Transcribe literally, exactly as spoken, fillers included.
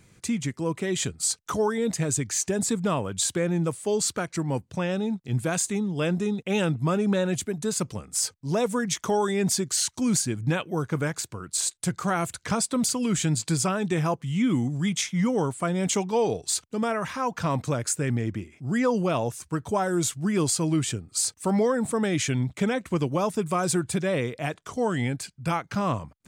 strategic locations. Corient has extensive knowledge spanning the full spectrum of planning, investing, lending, and money management disciplines. Leverage Corient's exclusive network of experts to craft custom solutions designed to help you reach your financial goals, no matter how complex they may be. Real wealth requires real solutions. For more information, connect with a wealth advisor today at corient dot com.